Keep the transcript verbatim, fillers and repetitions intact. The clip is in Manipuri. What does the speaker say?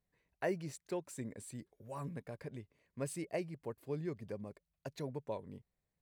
ꯑꯩꯒꯤ ꯁ꯭ꯇꯣꯛꯁꯤꯡ ꯑꯁꯤ ꯋꯥꯡꯅ ꯀꯥꯈꯠꯂꯤ! ꯃꯁꯤ ꯑꯩꯒꯤ ꯄꯣꯔꯠꯐꯣꯂꯤꯑꯣꯒꯤꯗꯃꯛ ꯑꯆꯧꯕ ꯄꯥꯎꯅꯤ꯫